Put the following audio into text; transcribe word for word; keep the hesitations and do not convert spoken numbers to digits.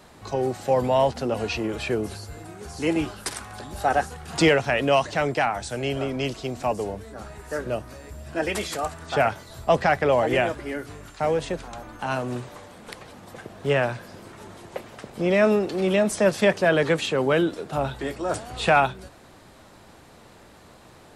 Có formáilta le siúd. Líní fara. Dírecha, nó ceann gar, so níl cín fadúm. No. Na líní seo. Seo. Oh, Cacalor, yeah. How is it? Um, yeah. Níl an sléad fiach le le gibh seo, well, tá... Fiach le? Seo.